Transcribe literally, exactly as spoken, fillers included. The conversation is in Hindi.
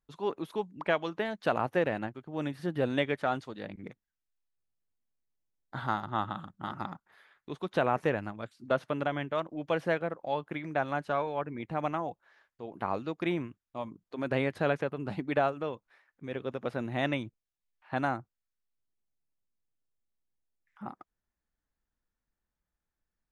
उसको उसको क्या बोलते हैं, चलाते रहना, क्योंकि वो नीचे से जलने के चांस हो जाएंगे। हाँ हाँ हाँ हाँ हाँ। तो उसको चलाते रहना बस दस पंद्रह मिनट, और ऊपर से अगर और क्रीम डालना चाहो और मीठा बनाओ तो डाल दो क्रीम। और तुम्हें दही अच्छा लगता है तुम दही भी डाल दो, मेरे को तो पसंद है नहीं, है ना। हाँ